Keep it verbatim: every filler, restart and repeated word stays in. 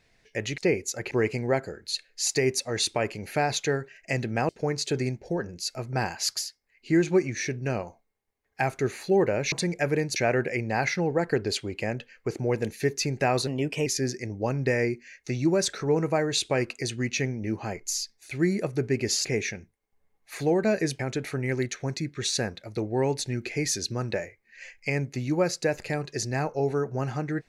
Education states are breaking records, states are spiking faster, and Mount points to the importance of masks. Here's what you should know. After Florida showing evidence shattered a national record this weekend with more than fifteen thousand new cases in one day, the U S coronavirus spike is reaching new heights. Three of the biggest cases. Florida is accounted for nearly twenty percent of the world's new cases Monday, and the U S death count is now over one hundred